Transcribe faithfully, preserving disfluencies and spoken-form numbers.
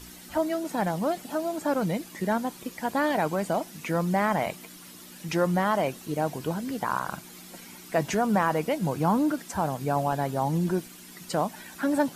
형용사랑은 형용사로는 드라마틱하다라고 해서 dramatic, dramatic이라고도 합니다. 그러니까 dramatic은 뭐 연극처럼 영화나 연극 그쵸? 항상